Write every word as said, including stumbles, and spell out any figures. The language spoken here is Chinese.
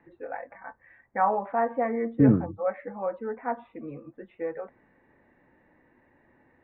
日剧来看，然后我发现日剧很多时候就是它取名字取的都